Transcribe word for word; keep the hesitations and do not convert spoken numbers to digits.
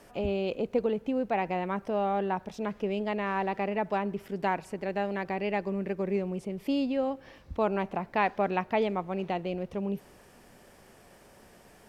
eh, este colectivo y para que además todas las personas que vengan a la carrera puedan disfrutar. Se trata de una carrera con un recorrido muy sencillo por, nuestras, por las calles más bonitas de nuestro municipio.